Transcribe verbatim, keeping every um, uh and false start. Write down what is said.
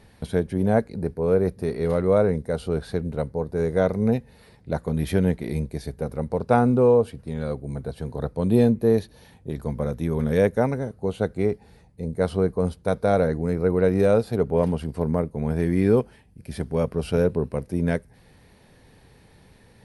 Nos ha hecho I N A C de poder este, evaluar, en caso de ser un transporte de carne, las condiciones que, en que se está transportando, si tiene la documentación correspondiente, el comparativo con la vía de carga, cosa que en caso de constatar alguna irregularidad se lo podamos informar como es debido y que se pueda proceder por parte de I N A C